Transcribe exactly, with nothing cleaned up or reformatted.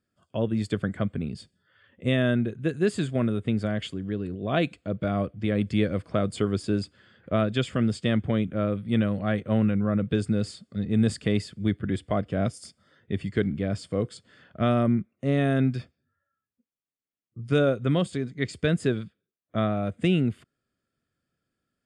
all these different companies. And th- this is one of the things I actually really like about the idea of cloud services, uh, just from the standpoint of, you know, I own and run a business. In this case, we produce podcasts, if you couldn't guess, folks. Um, and the the most expensive uh, thing